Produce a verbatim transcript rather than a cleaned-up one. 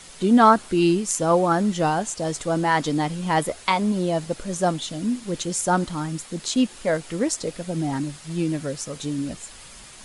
Do not be so unjust as to imagine that he has any of the presumption which is sometimes the chief characteristic of a man of universal genius.